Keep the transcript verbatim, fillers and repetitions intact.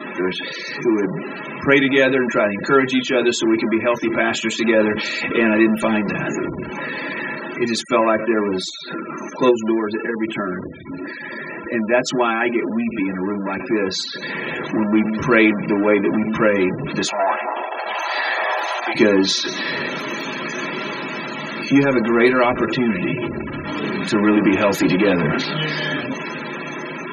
who would pray together and try to encourage each other so we could be healthy pastors together, and I didn't find that. It just felt like there was closed doors at every turn. And that's why I get weepy in a room like this when we prayed the way that we prayed this morning. Because you have a greater opportunity to really be healthy together.